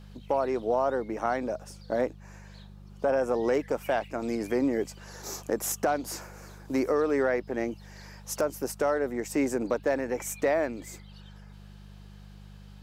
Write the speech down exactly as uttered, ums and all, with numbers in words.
body of water behind us, right? That has a lake effect on these vineyards. It stunts the early ripening, stunts the start of your season, but then it extends